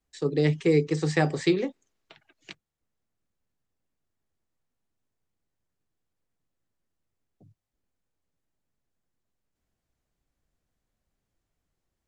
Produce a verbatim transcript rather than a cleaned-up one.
¿Eso crees que, que eso sea posible?